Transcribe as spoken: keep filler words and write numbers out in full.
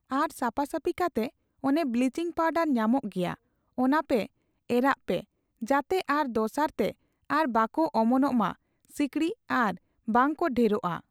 ᱟᱨ ᱥᱟᱯᱷᱟᱥᱟᱹᱯᱷᱤ ᱠᱟᱛᱮ ᱚᱱᱮ bleaching powder ᱧᱟᱢᱚᱜ ᱜᱮᱭᱟ, ᱚᱱᱟ ᱯᱮ ᱮᱨᱟᱜ ᱯᱮ ᱡᱟᱛᱮ ᱟᱨ ᱫᱚᱥᱟᱨ ᱛᱮ ᱟᱨ ᱵᱟᱠᱚ ᱚᱢᱚᱱᱚᱜ ᱢᱟ ᱥᱤᱠᱲᱤᱡ ᱟᱨ ᱵᱟᱝ ᱠᱚ ᱰᱷᱮᱨᱚᱜᱼᱟ ᱾